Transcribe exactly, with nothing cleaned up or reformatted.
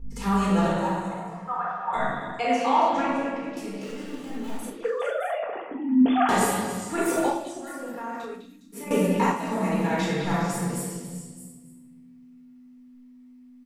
Tell me about it that way. So much more. And it's all right there. Yes. What's all this work in factory? Say ethical manufacturing practices.